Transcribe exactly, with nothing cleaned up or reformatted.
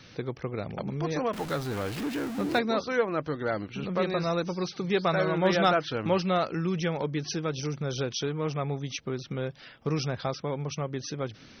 tego programu. A po co ma pokazywać? Ludzie no tak, no, głosują na programy. Przecież no pan wie pan, ale po prostu wie pan, no, można, można ludziom obiecywać różne rzeczy, można mówić powiedzmy różne hasła, można obiecywać